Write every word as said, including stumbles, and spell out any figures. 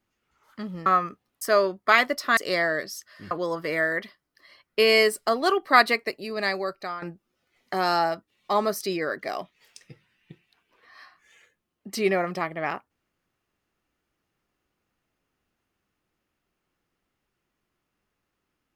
Mm-hmm. Um, so by the time it airs, mm-hmm. will have aired, is a little project that you and I worked on uh, almost a year ago. Do you know what I'm talking about?